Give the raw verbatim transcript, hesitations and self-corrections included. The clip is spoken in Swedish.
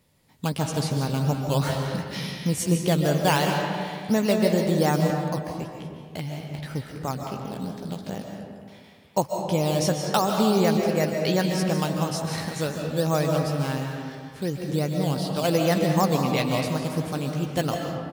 Man kastar sig mellan hopp och misslyckanden där. Men blev gravid igen och fick eh, ett sjukt barn till en dotter. Och eh, så ja, det är egentligen, egentligen ska man konstatera, alltså, vi har ju någon sån här freak-diagnos då, eller egentligen har vi ingen diagnos, man kan fortfarande inte hitta något.